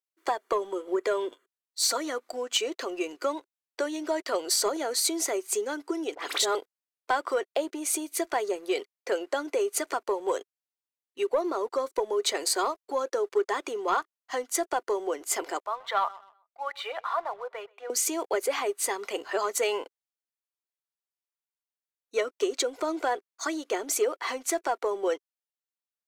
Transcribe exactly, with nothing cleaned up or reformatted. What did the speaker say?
發部門活動，所有僱主同員工都應該同所有宣誓治安官員合作，包括 A B C 執法人員同當地執法部門。如果某個服務場所過度撥打電話向執法部門尋求幫助，僱主可能會被吊銷或者係暫停許可證。有幾種方法可以減少向執法部門